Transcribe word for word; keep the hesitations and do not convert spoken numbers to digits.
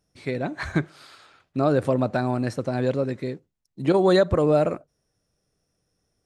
dijera, ¿no? De forma tan honesta, tan abierta, de que yo voy a probar